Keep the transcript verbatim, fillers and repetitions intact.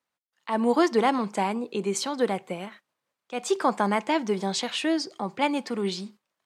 Amoureuse de la montagne et des sciences de la Terre, Cathy Quentin-Nataf devient chercheuse en planétologie